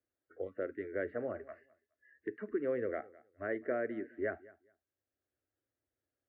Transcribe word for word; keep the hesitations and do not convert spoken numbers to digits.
コンサルティング会社もあります。で、特に多いのがマイカーリースや